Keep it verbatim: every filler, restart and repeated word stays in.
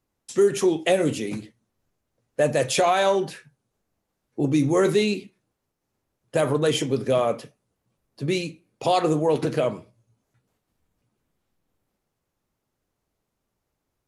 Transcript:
spiritual energy that that child will be worthy to have a relationship with God, to be part of the world to come.